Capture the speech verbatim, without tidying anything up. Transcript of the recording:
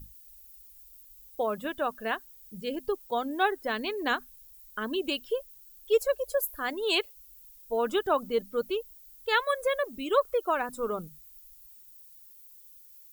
পর্যটকরা যেহেতু কন্নড় জানেন না, আমি দেখি কিছু কিছু স্থানীয়ের পর্যটকদের প্রতি কেমন যেন বিরক্তিকর আচরণ।